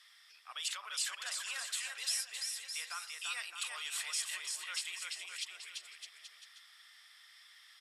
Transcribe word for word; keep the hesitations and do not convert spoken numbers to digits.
Aber ich glaube, dass das eher ein Typ ist, der dann eher in Treue festhält, oder steht